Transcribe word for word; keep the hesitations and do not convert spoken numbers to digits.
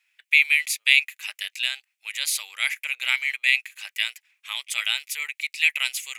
payments bank खात्यांतल्यान म्हज्या सौराष्ट्र ग्रामीण बँक खात्यांत हांव चडांत चड कितले ट्रान्स्फर